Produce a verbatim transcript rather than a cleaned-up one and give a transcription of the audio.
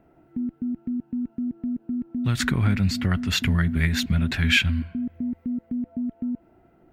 Let's go ahead and start the story-based meditation.